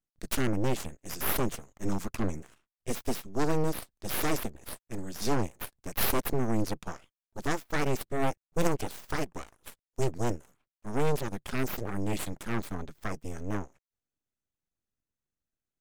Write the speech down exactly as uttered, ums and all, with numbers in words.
Determination is essential in overcoming them. It's this willingness, decisiveness, and resilience that sets Marines apart. Without fighting spirit, we don't just fight battles, we win them. Marines are the constant our nation counts on to fight the unknown.